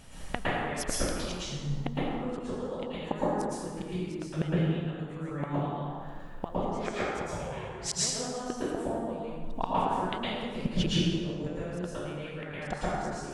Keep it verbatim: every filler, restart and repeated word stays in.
Specification applicable in accordance with the views of many of overall, while his principle still less than formally offered an advocacy with those of the neighboring aristocracy.